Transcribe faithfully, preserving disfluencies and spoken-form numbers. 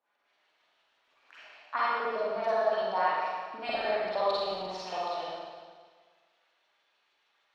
I believe in never looking back, never indulging in nostalgia.